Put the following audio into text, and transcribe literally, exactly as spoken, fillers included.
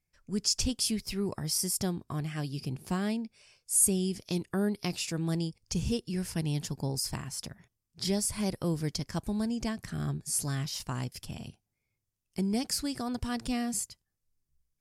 which takes you through our system on how you can find, save, and earn extra money to hit your financial goals faster. Just head over to couplemoney.com slash 5K. And next week on the podcast,